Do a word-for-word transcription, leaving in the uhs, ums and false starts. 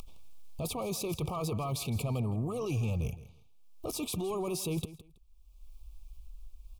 That's why a safe deposit box can come in really handy. Let's explore what a safe